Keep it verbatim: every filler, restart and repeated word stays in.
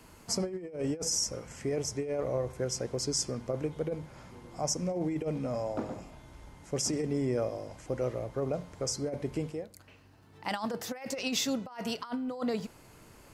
So maybe uh, yes, uh, fears there or fear psychosis from public, but then as of now we don't uh, foresee any uh, further uh, problem because we are taking care. And on the threat issued by the unknown